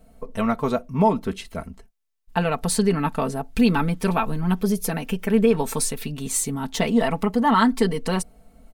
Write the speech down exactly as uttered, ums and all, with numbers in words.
È una cosa molto eccitante. Allora, posso dire una cosa? Prima mi trovavo in una posizione che credevo fosse fighissima, cioè io ero proprio davanti e ho detto